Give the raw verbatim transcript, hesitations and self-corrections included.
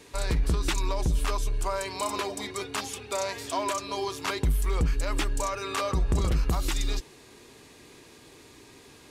Hey, took some losses, felt some pain. Mama know we been through some things. All I know is make it flip. Everybody love the whip. I see this